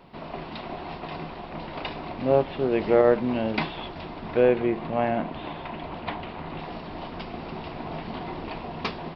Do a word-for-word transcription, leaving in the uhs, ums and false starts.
Most of the garden is baby plants.